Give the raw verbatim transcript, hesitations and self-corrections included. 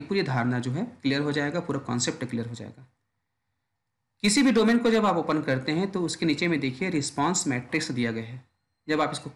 पूरी धारणा जो है क्लियर हो जाएगा, पूरा कॉन्सेप्ट क्लियर हो जाएगा। किसी भी डोमेन को जब आप ओपन करते हैं तो उसके नीचे में देखिए रिस्पांस मैट्रिक्स दिया गया है। जब आप इसको